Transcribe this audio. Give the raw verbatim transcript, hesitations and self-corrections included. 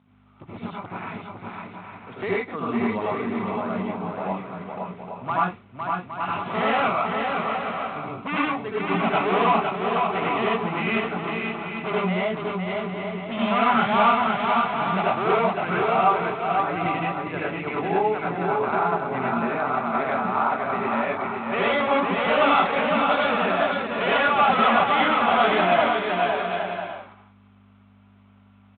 Mas, mas, mas a terra, tem que buscar a flor, a flor, tem que ser bonito, promete, promete, pinhão, já, já, da flor, da flor, aí tem gente que já tem que eu vou, a flor, a mulher, a maga, a maga, a neve, vem com o tema, vem com o tema,